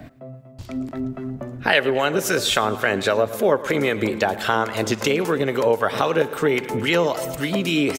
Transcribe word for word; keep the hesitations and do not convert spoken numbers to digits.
Hi everyone, this is Sean Frangella for Premium Beat dot com, and today we're going to go over how to create real three D